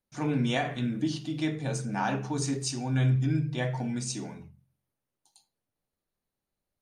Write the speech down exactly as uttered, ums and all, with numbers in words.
Sprung mehr in wichtige Personalpositionen in der Kommission.